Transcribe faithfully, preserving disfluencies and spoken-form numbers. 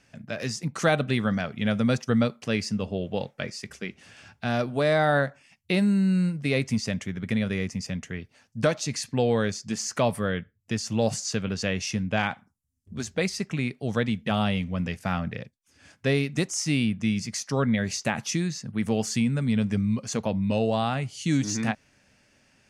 that is incredibly remote, you know, the most remote place in the whole world, basically, uh, where in the eighteenth century, the beginning of the eighteenth century, Dutch explorers discovered this lost civilization that was basically already dying when they found it. They did see these extraordinary statues. We've all seen them, you know, the so-called moai, huge mm-hmm. statues.